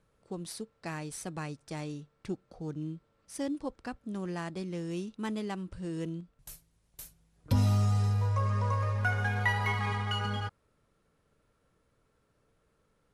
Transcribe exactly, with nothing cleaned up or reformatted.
ความสุขกายสบายใจทุกคนเชิญพบกับโนลาได้เลยมาในลำเพลิน